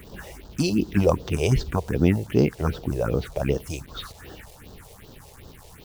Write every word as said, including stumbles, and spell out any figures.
y lo que es propiamente los cuidados paliativos.